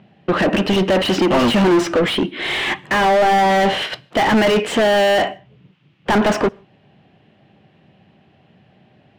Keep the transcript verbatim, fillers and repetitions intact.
protože to je přesně to, z čeho neskouší. Ale v té Americe tam ta zkouška